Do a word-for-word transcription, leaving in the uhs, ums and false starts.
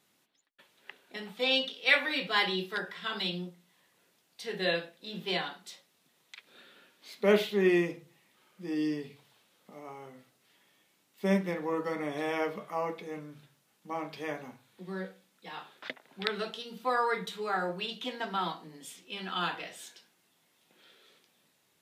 And thank everybody for coming to the event. Especially the uh, thing that we're going to have out in Montana. We're, yeah, we're looking forward to our week in the mountains in August.